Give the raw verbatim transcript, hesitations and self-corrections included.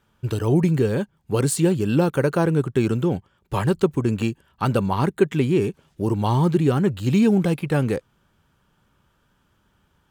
இந்த ரௌடிங்க வரிசையா எல்லா கடைக்காரங்ககிட்ட இருந்தும் பணத்த புடுங்கி அந்த மார்க்கெட்லயே ஒரு மாதிரியான கிலிய உண்டாக்கிட்டாங்க.